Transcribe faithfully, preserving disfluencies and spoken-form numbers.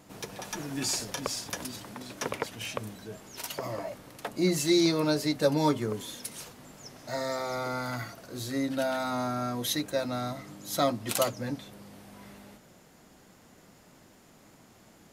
This, this, this, this machine is there. Alright. Hizi unaziita modules. Uh, zinahusika na sound department.